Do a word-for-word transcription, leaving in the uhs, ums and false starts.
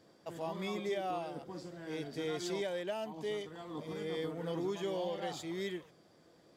La familia este, sigue adelante, eh, un orgullo recibir